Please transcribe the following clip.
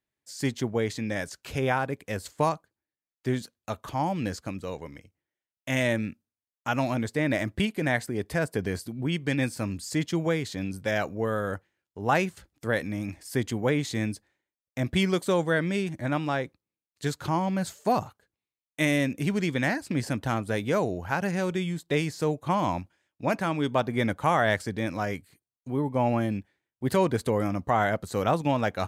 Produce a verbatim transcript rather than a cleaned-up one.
situation that's chaotic as fuck, there's a calmness comes over me. And I don't understand that. And Pete can actually attest to this. We've been in some situations that were life-threatening situations, and Pete looks over at me, and I'm like, just calm as fuck. And he would even ask me sometimes, like, yo, how the hell do you stay so calm? One time we were about to get in a car accident. Like, we were going, we told this story on a prior episode. I was going like one